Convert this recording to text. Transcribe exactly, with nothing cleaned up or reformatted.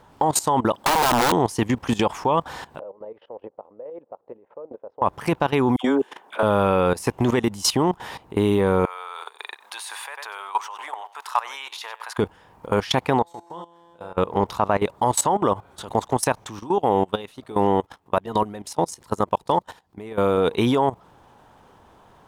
ensemble en amont, on s'est vu plusieurs fois, euh, on a échangé par mail, par téléphone, de façon à préparer au mieux euh, cette nouvelle édition. Et euh, de ce fait, euh, aujourd'hui, on peut travailler, je dirais presque euh, chacun dans son coin. Euh, on travaille ensemble, c'est-à-dire qu'on se concerte toujours, on vérifie qu'on va bien dans le même sens, c'est très important, mais euh, ayant